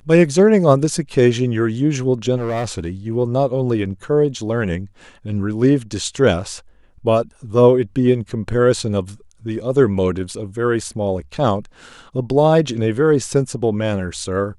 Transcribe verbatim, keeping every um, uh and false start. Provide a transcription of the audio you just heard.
By exerting on this occasion your usual generosity, you will not only encourage learning and relieve distress, but, though it be in comparison of the other motives of very small account, oblige in a very sensible manner, sir,